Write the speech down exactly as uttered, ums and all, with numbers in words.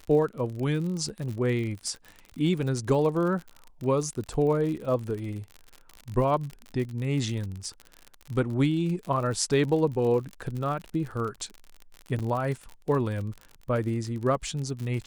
sport of winds and waves, even as Gulliver was the toy of the Brobdingnagians. But we, on our stable abode, could not be hurt in life or limb by these eruptions of nature.